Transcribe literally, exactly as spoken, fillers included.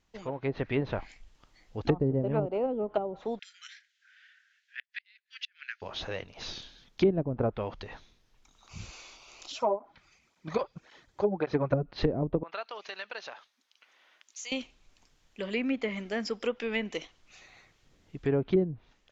¿Cómo que se piensa? Usted No, si tendría usted lo mismo. agrega, yo cago su... Una cosa, Denis. ¿Quién la contrató a usted? Yo. Co- ¿Cómo que se contrató? ¿Se autocontrató usted en la empresa? Sí, los límites están en su propia mente. ¿Y pero quién?